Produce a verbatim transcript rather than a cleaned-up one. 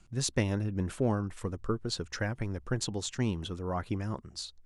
This band had been formed for the purpose of trapping the principal streams of the Rocky Mountains.